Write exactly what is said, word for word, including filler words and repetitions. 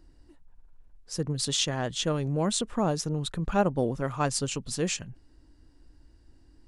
said Missus Shadd, showing more surprise than was compatible with her high social position.